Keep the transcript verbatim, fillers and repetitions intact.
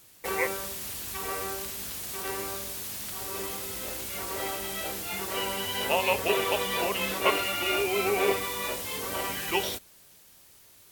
alla bocca fuori santo, lo